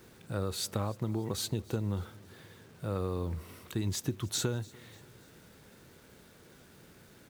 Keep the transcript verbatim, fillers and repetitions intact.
stát nebo vlastně ten, ty instituce